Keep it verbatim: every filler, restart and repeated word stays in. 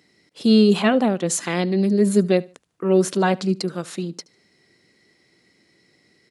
He held out his hand, and Elizabeth rose lightly to her feet.